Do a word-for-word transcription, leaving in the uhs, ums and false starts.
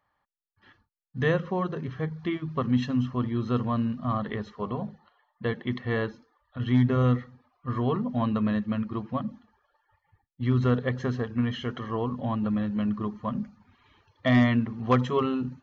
Therefore, the effective permissions for user one are as follow: that it has reader role on the management group one, user access administrator role on the management group one, and virtual